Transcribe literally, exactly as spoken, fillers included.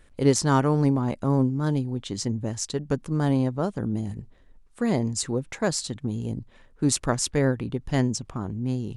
It is not only my own money which is invested, but the money of other men, friends who have trusted me and whose prosperity depends upon me.